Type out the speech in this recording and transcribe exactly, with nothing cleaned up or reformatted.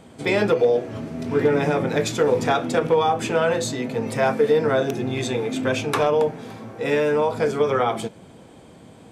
Expandable, we're going to have an external tap tempo option on it, so you can tap it in rather than using an expression pedal, and all kinds of other options.